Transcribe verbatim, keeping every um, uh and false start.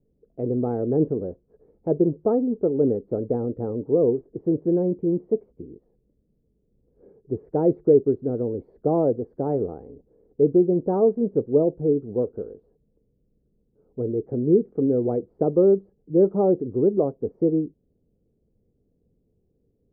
and environmentalists have been fighting for limits on downtown growth since the nineteen sixties. The skyscrapers not only scar the skyline, they bring in thousands of well-paid workers. When they commute from their white suburbs, their cars gridlock the city